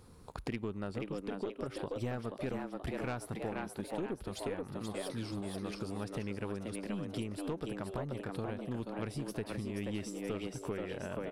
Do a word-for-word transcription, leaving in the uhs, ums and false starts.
Три года назад, три года, три года прошло. Назад я, во-первых, я, прекрасно я, помню эту историю, потому что я ну, слежу немножко за новостями игровой индустрии. GameStop — это компания, которая... Ну вот в России, кстати, у нее есть тоже такой